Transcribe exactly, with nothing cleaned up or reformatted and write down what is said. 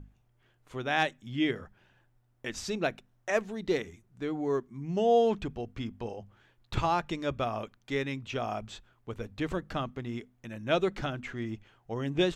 for that year, it seemed like every day there were multiple people talking about getting jobs with a different company in another country or in this